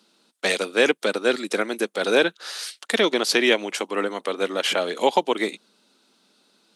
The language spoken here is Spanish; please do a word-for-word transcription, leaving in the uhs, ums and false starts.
perder, perder, literalmente perder, creo que no sería mucho problema perder la llave. Ojo porque